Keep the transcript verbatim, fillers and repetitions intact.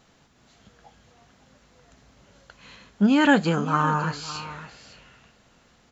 не родилась